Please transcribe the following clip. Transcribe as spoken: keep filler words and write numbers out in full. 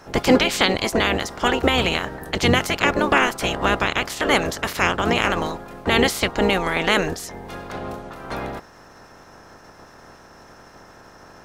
The condition is known as polymalia, a genetic abnormality whereby extra limbs are found on the animal, known as supernumerary limbs.